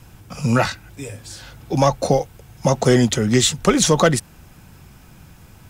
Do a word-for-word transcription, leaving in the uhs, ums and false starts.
Yes. O mako mako interrogation. Police for quite